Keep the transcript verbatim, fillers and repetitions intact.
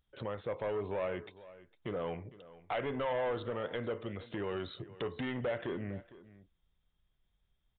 to myself, I was like, you know, I didn't know I was going to end up in the Steelers, but being back in